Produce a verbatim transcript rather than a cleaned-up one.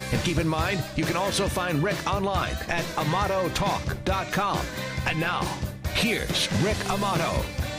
And keep in mind, you can also find Rick online at amato talk dot com. And now, here's Rick Amato.